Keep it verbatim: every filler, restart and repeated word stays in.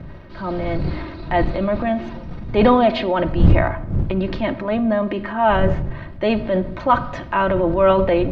come in as immigrants, they don't actually want to be here. And you can't blame them because they've been plucked out of a world they